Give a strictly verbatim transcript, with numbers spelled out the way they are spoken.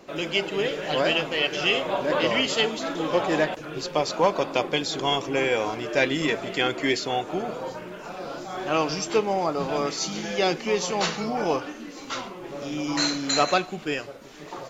Le gateway, ouais. Le P R G, et lui il sait où se trouve. Ok, d'accord. Il se passe quoi quand tu appelles sur un relais en Italie et puis qu'il y a un Q S O en cours? Alors justement, alors euh, s'il y a un Q S O en cours, il ne va pas le couper. Hein.